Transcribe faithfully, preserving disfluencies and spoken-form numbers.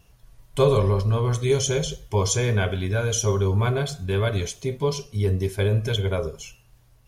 Todos los nuevos dioses poseen habilidades sobrehumanas de varios tipos y en diferentes grados.